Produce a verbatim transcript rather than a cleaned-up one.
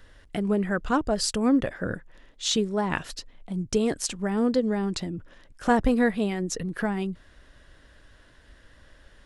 And when her papa stormed at her, she laughed and danced round and round him, clapping her hands and crying,